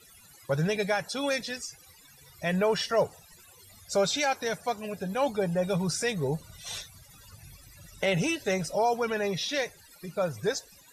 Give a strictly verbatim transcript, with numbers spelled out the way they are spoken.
But the nigga got two inches and no stroke. So she out there fucking with the no good nigga who's single. And he thinks all women ain't shit because this